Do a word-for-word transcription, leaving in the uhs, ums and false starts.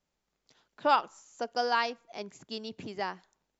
Crocs Circles Life and Skinny Pizza